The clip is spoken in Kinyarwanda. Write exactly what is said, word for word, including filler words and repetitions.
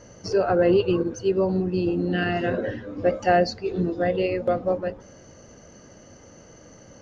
zo abaririmbyi bo muri iyi ntara batazwi umubare baba